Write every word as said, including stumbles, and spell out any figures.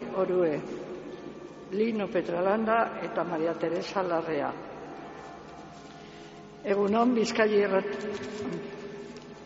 Orue, Lino Petralanda eta Maria Teresa Larrea. Egunon, Bizkaia irrat...